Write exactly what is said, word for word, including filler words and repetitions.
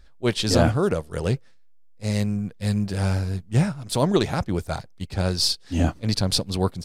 which is yeah. unheard of, really. And, and uh, yeah, so I'm really happy with that because yeah. anytime something's working